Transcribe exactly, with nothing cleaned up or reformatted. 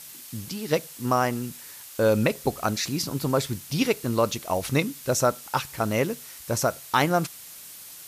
direkt mein äh, MacBook anschließen und zum Beispiel direkt in Logic aufnehmen. Das hat acht Kanäle, das hat Einwand.